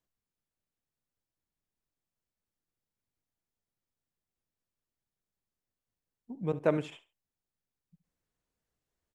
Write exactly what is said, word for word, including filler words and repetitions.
ما انت مش